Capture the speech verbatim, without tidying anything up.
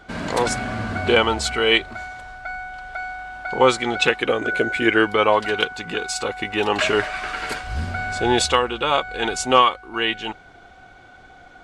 I'll demonstrate. I was going to check it on the computer, but I'll get it to get stuck again, I'm sure. So then you start it up and it's not raging.